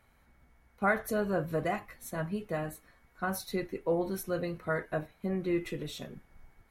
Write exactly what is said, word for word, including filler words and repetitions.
Parts of the Vedic Samhitas constitute the oldest living part of Hindu tradition.